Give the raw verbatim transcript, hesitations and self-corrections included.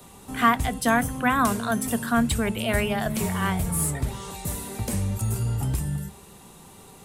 Pat a dark brown onto the contoured area of your eyes.